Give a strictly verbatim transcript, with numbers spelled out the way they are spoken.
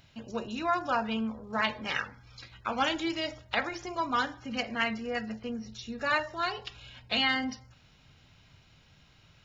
what you are loving right now. I want to do this every single month to get an idea of the things that you guys like, and